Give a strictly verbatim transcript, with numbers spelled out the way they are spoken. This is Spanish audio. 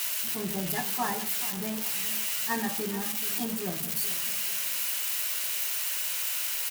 junto al jack cinco de Anathema Entrance.